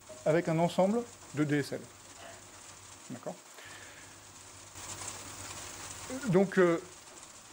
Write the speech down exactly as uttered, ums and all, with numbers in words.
avec un ensemble de D S L. D'accord ? Donc, euh,